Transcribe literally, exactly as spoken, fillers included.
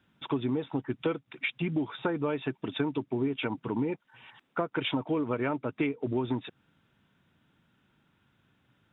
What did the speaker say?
skozi mestno četrt Štibuh vsaj dvajset procentov povečan promet, kakršnakoli varianta te obvoznice.